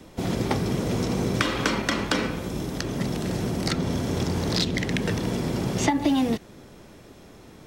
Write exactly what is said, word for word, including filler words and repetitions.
Something in the